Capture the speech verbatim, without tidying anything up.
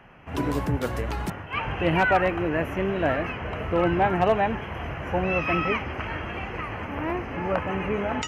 Video को शुरू करते हैं। तो यहाँ पर एक वैक्सीन मिला है। तो ma'am, hello ma'am, from your country? Your country ma'am?